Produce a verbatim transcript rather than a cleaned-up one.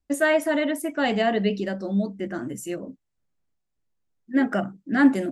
主催される世界であるべきだと思ってたんですよ。なんか、なんていうの、